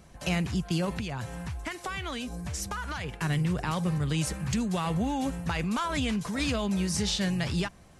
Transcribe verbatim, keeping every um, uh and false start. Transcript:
and Ethiopia. And finally, spotlight on a new album release, Do Wah Woo, by Malian griot musician